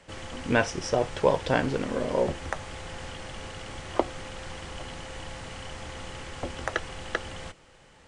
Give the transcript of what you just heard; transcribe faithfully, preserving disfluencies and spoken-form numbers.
mess this up twelve times in a row.